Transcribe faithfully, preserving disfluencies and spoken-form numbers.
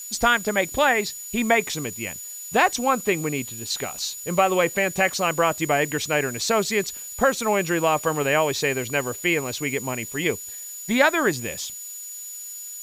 it's time to make plays, he makes them at the end. That's one thing we need to discuss. And by the way, Fan Text Line brought to you by Edgar Snyder and Associates, personal injury law firm where they always say there's never a fee unless we get money for you. The other is this.